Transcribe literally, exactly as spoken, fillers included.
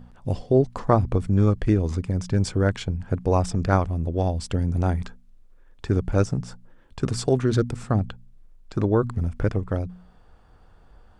A whole crop of new appeals against insurrection had blossomed out on the walls during the night. To the peasants, to the soldiers at the front, to the workmen of Petrograd.